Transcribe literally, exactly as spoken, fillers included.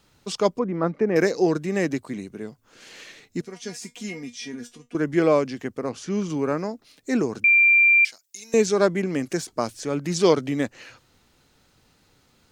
lo scopo di mantenere ordine ed equilibrio. I processi chimici e le strutture biologiche però si usurano e l'ordine lascia inesorabilmente spazio al disordine.